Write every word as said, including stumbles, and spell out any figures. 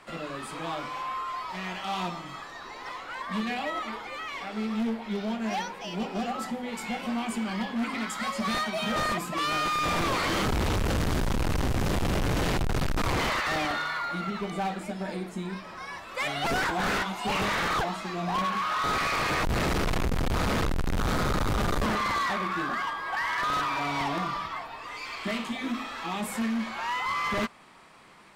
as well. And, um, you know, I mean, you, you want to, what, what else can we expect from Awesome? I hope we can expect to get from Phil this year. Uh, E P comes out December eighteenth. Uh, Austin, Ohio. Everything. And, uh, thank you, Awesome.